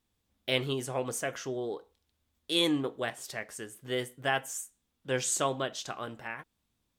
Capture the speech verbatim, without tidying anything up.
and he's homosexual in West Texas. This that's there's so much to unpack.